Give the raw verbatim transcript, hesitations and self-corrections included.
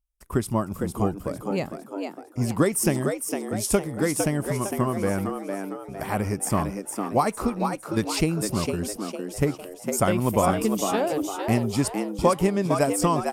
Chris Martin from Coldplay. Coldplay. Yeah. yeah, he's yeah. a great singer. He's a great singer. He just took a great singer from a, from a band, that had a hit song. Why couldn't the Chainsmokers take Simon Le Bon and just plug him into that song?